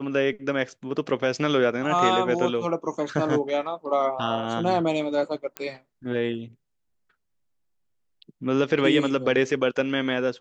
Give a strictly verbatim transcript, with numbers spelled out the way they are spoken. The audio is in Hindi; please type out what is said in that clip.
मतलब एकदम एक्स वो तो प्रोफेशनल हो जाते हैं ना हाँ ठेले पे तो वो लोग। थोड़ा प्रोफेशनल हो गया ना थोड़ा, हाँ सुना है हाँ मैंने, मतलब ऐसा करते हैं। वही। मतलब फिर वही है, ठीक मतलब है। बड़े से बर्तन में मैदा